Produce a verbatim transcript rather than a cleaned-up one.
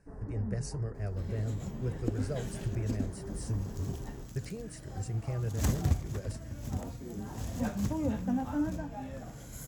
in Bessemer, Alabama, with the results to be announced soon. The Teamsters in Canada and the U S